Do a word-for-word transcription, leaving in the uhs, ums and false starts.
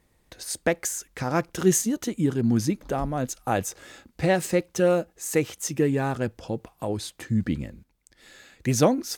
Spex charakterisierte ihre Musik damals als perfekter sechziger Jahre Pop aus Tübingen. Die Songs